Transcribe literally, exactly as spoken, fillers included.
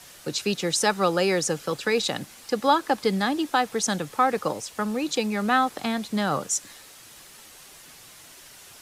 which feature several layers of filtration to block up to ninety-five percent of particles from reaching your mouth and nose.